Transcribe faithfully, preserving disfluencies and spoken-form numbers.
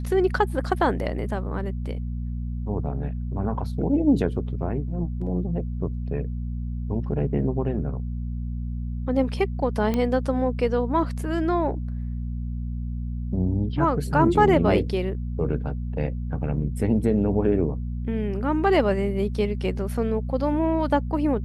普通に火山、火山だよね、多分あれって。そうだね。まあなんかそういう意味じゃちょっとダイヤモンドヘッドってどんくらいで登れるんだろう。まあでも結構大変だと思うけど、まあ普通の、まあ頑張ればいける。ドルだって。だからもう全然登れるわ。うん、頑張れば全然いけるけど、その子供を抱っこ紐